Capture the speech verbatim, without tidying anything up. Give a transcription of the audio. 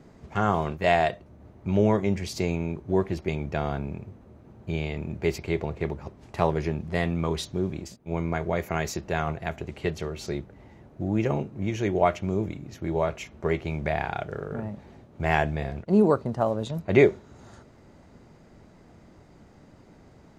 pound that more interesting work is being done in basic cable and cable television than most movies. When my wife and I sit down after the kids are asleep, we don't usually watch movies. We watch Breaking Bad or right. Mad Men. And you work in television. I do.